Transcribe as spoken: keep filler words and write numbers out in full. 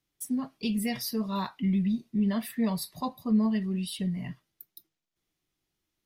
exercera, lui, une influence proprement révolutionnaire.